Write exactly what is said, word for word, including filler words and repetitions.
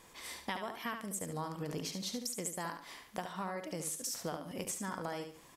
Now, what happens in long relationships is that the heart is slow. It's not like